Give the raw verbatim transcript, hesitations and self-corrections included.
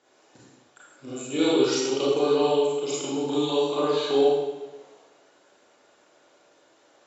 ну сделай что то пожалуйста чтобы было хорошо